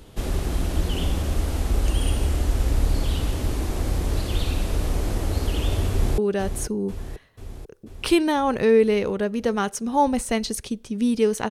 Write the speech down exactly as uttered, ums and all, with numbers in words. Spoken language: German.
Oder zu Kinder und Öle oder wieder mal zum Home Essentials Kitty Videos.